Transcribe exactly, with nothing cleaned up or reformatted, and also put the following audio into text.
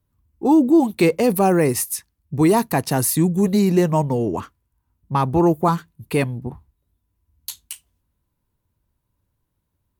Ugwu nke Everest bụ ya kachasị ugwu niile nọ n'ụwa ma bụrụkwa nke mbụ.